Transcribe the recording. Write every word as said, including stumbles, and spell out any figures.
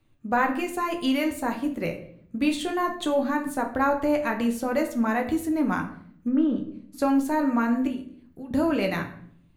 ᱵᱟᱨᱜᱮᱥᱟᱭ ᱤᱨᱟᱹᱞ ᱥᱟᱹᱦᱤᱛ ᱨᱮ ᱵᱤᱥᱣᱚᱱᱟᱛᱷ ᱪᱳᱣᱦᱟᱱ ᱥᱟᱯᱲᱟᱣᱛᱮ ᱟᱹᱰᱤ ᱥᱚᱨᱮᱥ ᱢᱟᱨᱟᱴᱷᱤ ᱥᱤᱱᱮᱢᱟ ᱢᱤ ᱥᱚᱝᱥᱟᱨ ᱢᱟᱱᱫᱤ ᱩᱰᱷᱟᱹᱣ ᱞᱮᱱᱟ ᱾